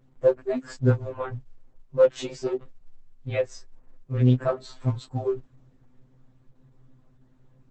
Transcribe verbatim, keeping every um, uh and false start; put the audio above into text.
that vexed the woman, but she said, "Yes, when he comes from school."